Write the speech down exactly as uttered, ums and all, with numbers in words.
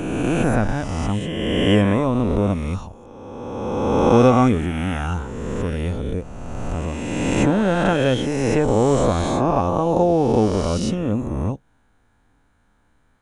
在拍法上也没有那么多的美好。郭德纲有句名言啊，说的也很对，他说：“穷人站在街头，耍十把钢钩够不着亲人骨肉。”